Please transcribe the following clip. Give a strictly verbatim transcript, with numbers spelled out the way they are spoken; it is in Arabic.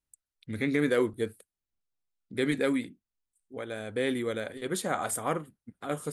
المكان جامد قوي بجد، جامد قوي. ولا بالي ولا يا باشا، اسعار ارخص